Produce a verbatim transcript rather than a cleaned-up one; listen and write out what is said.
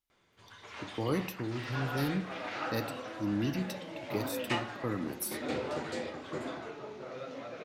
The boy told him then that he needed to get to the pyramids.